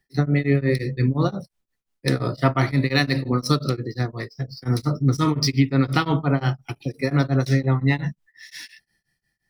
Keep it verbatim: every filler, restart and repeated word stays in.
quizás medio de, de moda, pero ya para gente grande como nosotros, que ya, pues, ya- ya no, so- no somos chiquitos, no estamos para hasta quedarnos hasta las seis de la mañana.